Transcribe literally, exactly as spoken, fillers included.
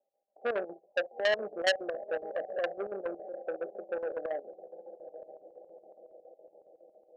Two. Perform blood mapping of every major political event.